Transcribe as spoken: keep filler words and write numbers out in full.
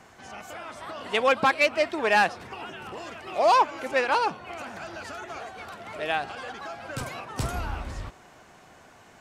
Llevo el paquete, tú verás. ¡Oh! ¡Qué pedrada! Verás.